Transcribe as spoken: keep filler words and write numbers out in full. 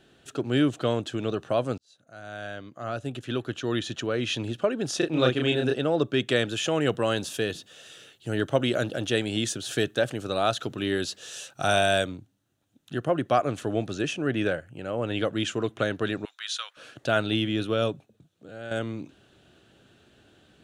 difficult move going to another province. Um, I think if you look at Jordy's situation, he's probably been sitting, like, I mean, in, the, in all the big games, if Seanie O'Brien's fit, you know, you're probably, and, and Jamie Heaslip's fit, definitely for the last couple of years, um, you're probably battling for one position really there, you know, and then you got Rhys Ruddock playing brilliant rugby, so Dan Levy as well. Um,